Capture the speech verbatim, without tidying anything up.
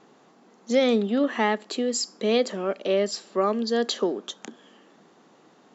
Then you have to spatter it from the toad.